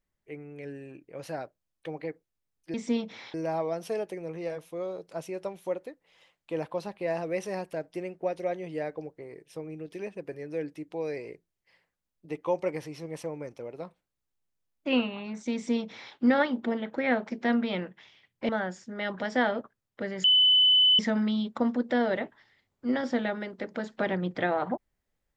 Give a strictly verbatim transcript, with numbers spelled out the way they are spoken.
en el, o sea, como que Y sí, el avance de la tecnología fue, ha sido tan fuerte que las cosas que a veces hasta tienen cuatro años ya como que son inútiles dependiendo del tipo de, de compra que se hizo en ese momento, ¿verdad? sí, sí, sí. No, y ponle cuidado que también, más me han pasado, pues es hizo mi computadora, no solamente pues para mi trabajo,